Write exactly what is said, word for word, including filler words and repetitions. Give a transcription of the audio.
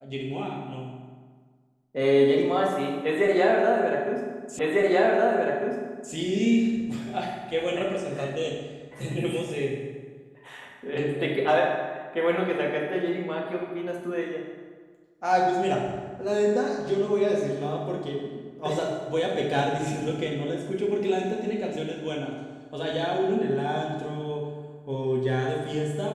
Yerimoa, no. Eh, Yerimoa, sí. Es de allá, ¿verdad? De Veracruz. Es de allá, ¿verdad? De Veracruz. Sí, qué buen representante tenemos de... Este, a ver, qué bueno que sacaste a Yerimoa. ¿Qué opinas tú de ella? Ay, pues mira, la neta, yo no voy a decir nada porque, o sea, voy a pecar diciendo que no la escucho porque la neta tiene canciones buenas. O sea, ya uno en el antro o ya de fiesta,